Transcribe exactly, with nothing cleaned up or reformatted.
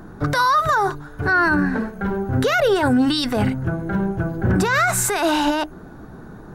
¡Todo! ¿Qué haría un líder? ¡Ya sé!